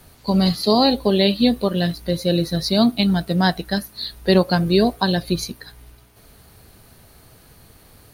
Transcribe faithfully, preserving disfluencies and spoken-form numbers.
Comenzó el colegio por la especialización en matemáticas, pero cambió a la física.